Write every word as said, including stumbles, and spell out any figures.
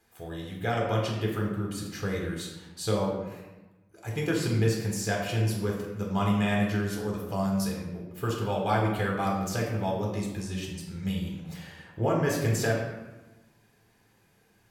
for you. You've got a bunch of different groups of traders. So I think there's some misconceptions with the money managers or the funds, and first of all, why we care about them, and second of all, what these positions mean. One misconception